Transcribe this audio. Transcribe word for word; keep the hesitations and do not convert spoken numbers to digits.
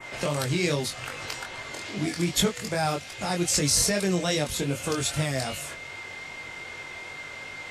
On our heels, we, we took about, I would say, seven layups in the first half.